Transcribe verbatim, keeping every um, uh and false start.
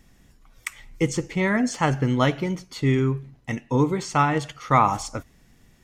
Its appearance has been likened to an oversized cross of